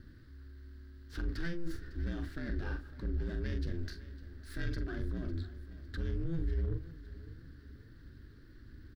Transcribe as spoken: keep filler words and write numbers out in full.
Sometimes they are further could be an agent sent by God to remove you